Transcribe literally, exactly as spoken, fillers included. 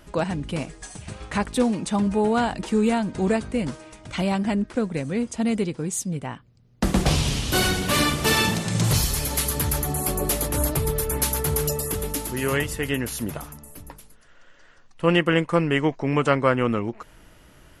과 함께 각종 정보와 교양, 오락 등 다양한 프로그램을 전해드리고 있습니다. 브이오에이 세계뉴스입니다. 토니 블링컨 미국 국무장관이 오늘 우크...